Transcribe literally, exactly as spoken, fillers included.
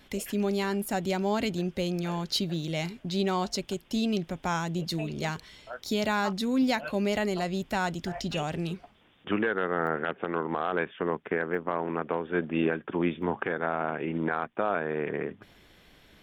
testimonianza di amore e di impegno civile. Gino Cecchettini, il papà di Giulia. Chi era Giulia, com'era nella vita di tutti i giorni? Giulia era una ragazza normale, solo che aveva una dose di altruismo che era innata e